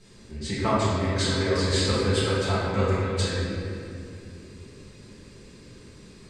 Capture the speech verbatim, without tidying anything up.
So you can't just make somebody else's stuff in a spare time and build it up to